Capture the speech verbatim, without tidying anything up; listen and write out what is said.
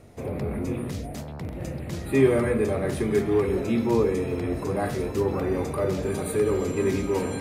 Sí, obviamente la reacción que tuvo el equipo, el coraje que tuvo para ir a buscar un tres a cero, cualquier equipo